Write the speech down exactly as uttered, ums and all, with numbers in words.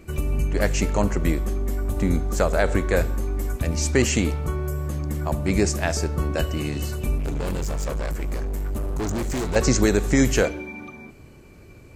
to actually contribute to South Africa, and especially our biggest asset, that is the learners of South Africa, because we feel that is where the future